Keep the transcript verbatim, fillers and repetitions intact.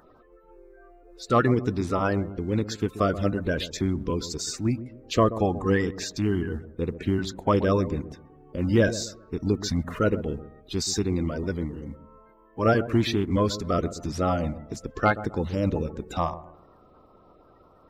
Starting with the design, the Winix fifty-five hundred dash two boasts a sleek, charcoal gray exterior that appears quite elegant. And yes, it looks incredible just sitting in my living room. What I appreciate most about its design is the practical handle at the top.